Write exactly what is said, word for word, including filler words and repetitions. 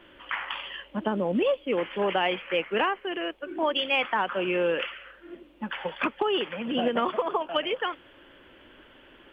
またあの名刺を頂戴してグラスルーツコーディネーターというなんかこうかっこいいネーミングのポジション